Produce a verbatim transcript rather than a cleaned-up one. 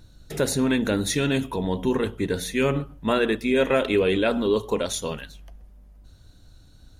Estas se unen canciones como Tu respiración, Madre tierra y Bailando dos corazones.